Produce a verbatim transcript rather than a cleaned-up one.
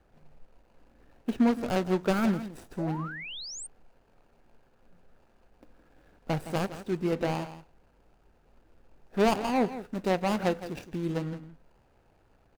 Ich muss also gar nichts tun. Was sagst du dir da? Hör auf, mit der Wahrheit zu spielen.